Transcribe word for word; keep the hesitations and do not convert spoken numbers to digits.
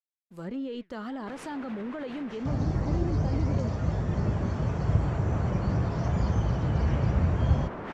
வரி ஏய்த்தால் அரசாங்கம் உங்களையும் என்னையும் சிறையில் தள்ளிவிடும்.